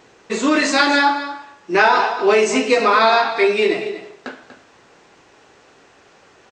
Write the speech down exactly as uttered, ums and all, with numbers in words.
Vizuri sana na waizike mahala pengine.